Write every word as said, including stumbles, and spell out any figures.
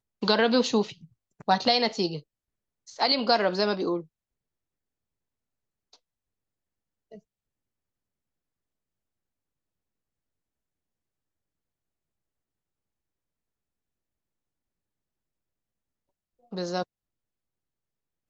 جربي وشوفي وهتلاقي نتيجة. اسألي مجرب زي ما بيقولوا. بالظبط.